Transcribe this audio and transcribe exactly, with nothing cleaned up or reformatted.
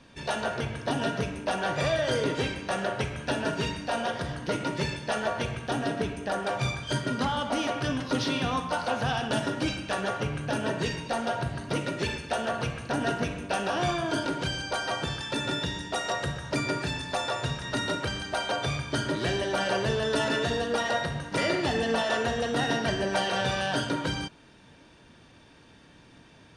भाभी तुम खुशियों का खजाना, धिक टना धिक टना धिक टना धिक धिक टना धिक टना धिक टना।